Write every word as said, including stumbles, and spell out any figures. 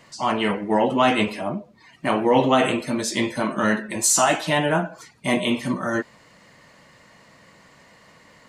on your worldwide income. Now, worldwide income is income earned inside Canada and income earned